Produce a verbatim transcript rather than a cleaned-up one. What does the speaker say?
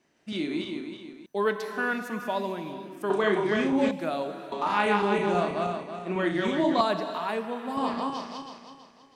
you, or return from following you. For where you will go, I will go, and where you will lodge, I will lodge.